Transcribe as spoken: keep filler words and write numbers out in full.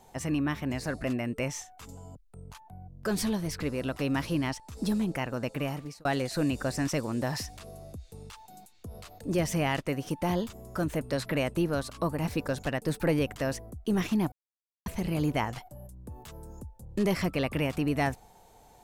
hacen imágenes sorprendentes. Con solo describir lo que imaginas, yo me encargo de crear visuales únicos en segundos. Ya sea arte digital, conceptos creativos o gráficos para tus proyectos, imagina hacer realidad. Deja que la creatividad